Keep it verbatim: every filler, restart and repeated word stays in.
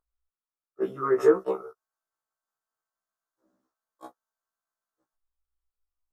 that you were joking.